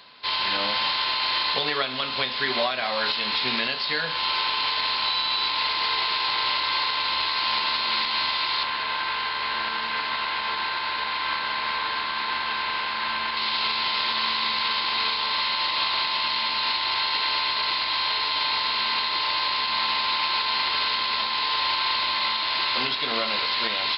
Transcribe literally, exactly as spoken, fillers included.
You know, only run one point three watt hours in two minutes here. I'm just going to run it at three amps.